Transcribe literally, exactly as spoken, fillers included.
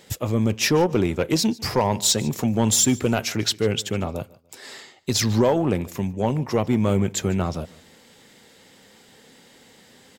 of a mature believer isn't prancing from one supernatural experience to another. It's rolling from one grubby moment to another.